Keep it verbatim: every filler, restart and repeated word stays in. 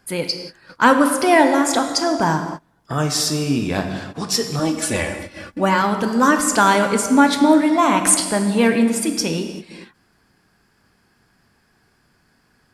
It. I was there last October. I see. Uh, what's it like there? Well, the lifestyle is much more relaxed than here in the city.